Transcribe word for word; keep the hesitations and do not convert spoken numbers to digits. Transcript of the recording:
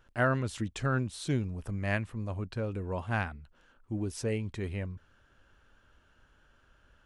Aramis returned soon with a man from the Hôtel de Rohan, who was saying to him,